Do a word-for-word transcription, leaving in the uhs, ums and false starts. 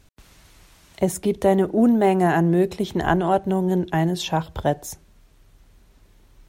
Es gibt eine Unmenge an möglichen Anordnungen eines Schachbretts.